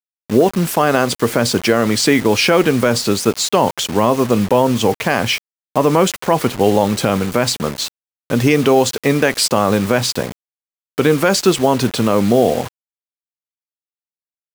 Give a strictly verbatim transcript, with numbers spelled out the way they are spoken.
Wharton finance professor Jeremy Siegel showed investors that stocks, rather than bonds or cash, are the most profitable long-term investments, and he endorsed index-style investing. But investors wanted to know more.